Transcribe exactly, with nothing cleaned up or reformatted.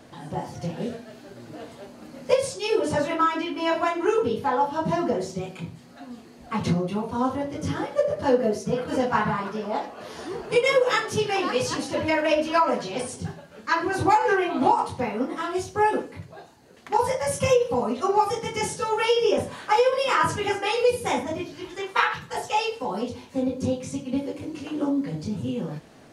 her birthday. This news has reminded me of when Ruby fell off her pogo stick. I told your father at the time that the pogo stick was a bad idea. You know, Auntie Mavis used to be a radiologist and was wondering what bone Alice broke. Was it the scaphoid or was it the distal radius? I only ask because Mavis says that if it was in fact the scaphoid, then it takes significantly longer to heal.